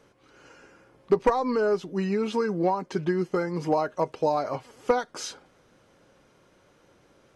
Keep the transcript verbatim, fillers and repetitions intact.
The problem is we usually want to do things like apply effects